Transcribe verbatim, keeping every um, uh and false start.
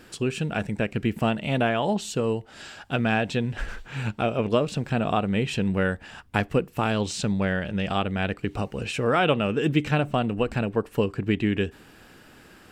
solution. I think that could be fun. And I also imagine, I would love some kind of automation where I put files somewhere and they automatically publish, or I don't know, it'd be kind of fun. What kind of workflow could we do to